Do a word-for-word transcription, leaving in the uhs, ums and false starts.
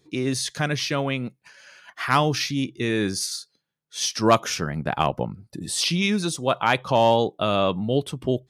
is kind of showing how she is structuring the album. She uses what I call uh, multiple